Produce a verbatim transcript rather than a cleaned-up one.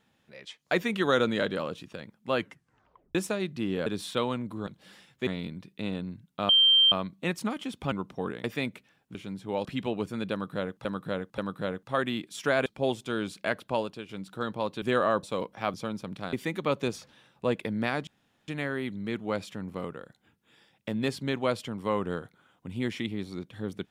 age. I think you're right on the ideology thing. Like, this idea that is so ingrained in, uh, um, and it's not just pun reporting. I think who all people within the Democratic, Democratic, Democratic Party, strategists, pollsters, ex-politicians, current politicians, there are so have concerns sometimes. They think about this like imaginary Midwestern voter, and this Midwestern voter, when he or she hears the, hears the